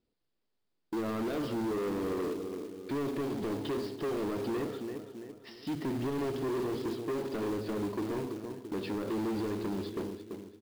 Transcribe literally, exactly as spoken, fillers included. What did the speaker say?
Il y a un âge où, euh, peu importe dans quel sport on va te mettre, si tu es bien entouré dans ce sport, que tu arrives à faire des copains, bah, tu vas aimer directement le sport.